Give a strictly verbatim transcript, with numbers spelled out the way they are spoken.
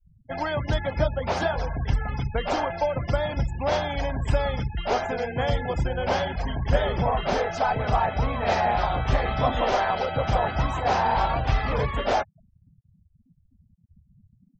Real nigga cause they jealous. They do it for the fame, it's plain insane. What's in the name, what's in the name? P K. Punk bitch, how you like me now? Can't fuck around with the funky style. Get it together.